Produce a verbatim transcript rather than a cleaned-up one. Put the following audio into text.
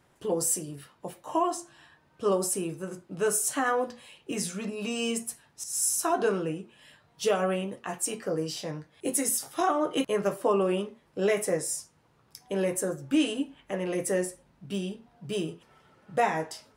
plosive. Of course, plosive. The, the sound is released suddenly during articulation. It is found in the following letters. In letters B and in letters B, B. Bad,